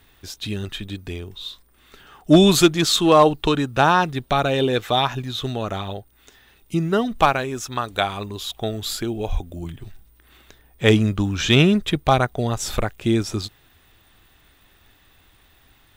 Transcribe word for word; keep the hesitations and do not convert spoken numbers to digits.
diante de Deus. Usa de sua autoridade para elevar-lhes o moral e não para esmagá-los com o seu orgulho. É indulgente para com as fraquezas